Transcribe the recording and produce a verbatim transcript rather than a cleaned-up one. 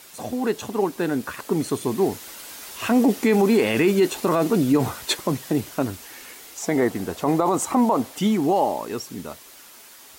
서울에 쳐들어올 때는 가끔 있었어도 한국 괴물이 엘에이에 쳐들어간 건 이 영화 처음이 아닌가 하는 생각이 듭니다. 정답은 삼 번 디워였습니다.